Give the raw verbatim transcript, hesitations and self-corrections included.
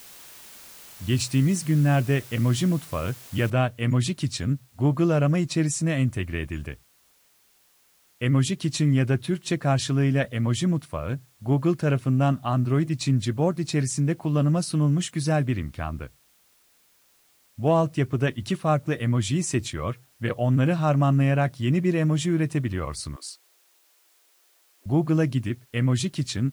Geçtiğimiz günlerde Emoji Mutfağı ya da Emoji Kitchen, Google arama içerisine entegre edildi. Emoji Kitchen ya da Türkçe karşılığıyla Emoji Mutfağı, Google tarafından Android için Gboard içerisinde kullanıma sunulmuş güzel bir imkandı. Bu altyapıda iki farklı emojiyi seçiyor ve onları harmanlayarak yeni bir emoji üretebiliyorsunuz. Google'a gidip Emoji Kitchen